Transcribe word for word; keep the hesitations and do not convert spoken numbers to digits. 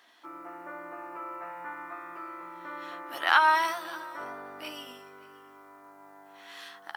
But I'll be